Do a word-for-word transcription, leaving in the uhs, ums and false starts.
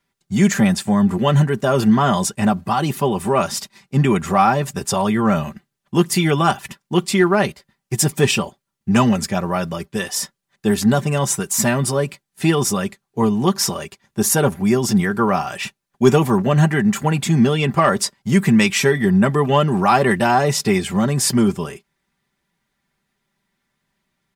You transformed one hundred thousand miles and a body full of rust into a drive that's all your own. Look to your left. Look to your right. It's official. No one's got a ride like this. There's nothing else that sounds like, feels like, or looks like the set of wheels in your garage. With over one hundred twenty-two million parts, you can make sure your number one ride or die stays running smoothly.